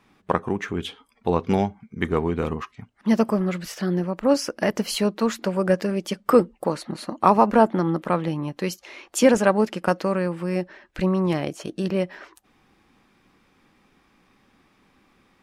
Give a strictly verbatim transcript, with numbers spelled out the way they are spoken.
прокручивать полотно беговой дорожки. У меня такой, может быть, странный вопрос. Это все то, что вы готовите к космосу, а в обратном направлении, то есть те разработки, которые вы применяете, или